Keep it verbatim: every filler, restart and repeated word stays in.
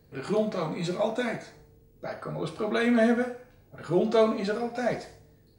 De grondtoon is er altijd. Wij kunnen wel eens problemen hebben, maar de grondtoon is er altijd.